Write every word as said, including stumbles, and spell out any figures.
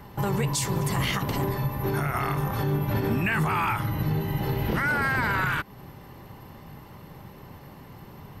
The ritual to happen. Uh, never! Ah!